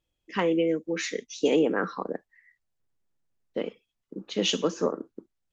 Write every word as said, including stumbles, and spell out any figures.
看一遍这个故事，体验也蛮好的。对，确实不错。